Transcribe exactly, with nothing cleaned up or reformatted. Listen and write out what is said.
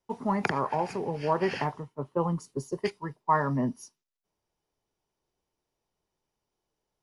Points are also awarded after fulfilling specific requirements.